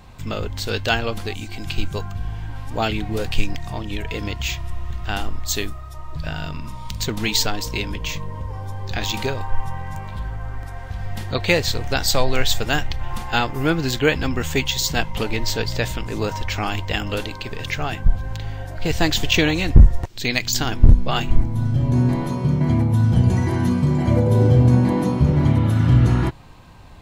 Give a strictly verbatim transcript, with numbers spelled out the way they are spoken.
mode, so a dialogue that you can keep up while you're working on your image um, to um, to resize the image as you go. Okay, so that's all there is for that. Uh, remember, there's a great number of features to that plugin, so it's definitely worth a try. Download it, give it a try. Okay, thanks for tuning in. See you next time. Bye.